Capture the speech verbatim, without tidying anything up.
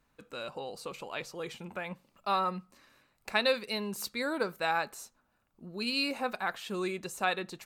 with the whole social isolation thing. Um, kind of in spirit of that, we have actually decided to